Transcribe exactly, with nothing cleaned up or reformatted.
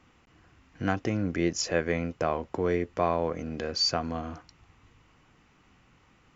nothing beats having Tau Kwa Pau in the summer